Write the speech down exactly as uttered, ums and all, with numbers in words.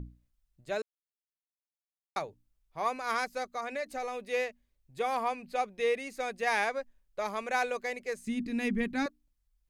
जल्दी आउ! हम अहाँसँ कहने छलहुँ जे जँ हम सब देरीसँ जायब तऽ हमरा लोकनिकेँ सीट नहि भेटत।